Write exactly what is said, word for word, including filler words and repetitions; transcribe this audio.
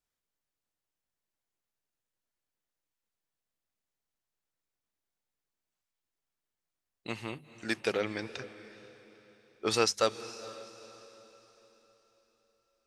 Ujú, literalmente. O sea, está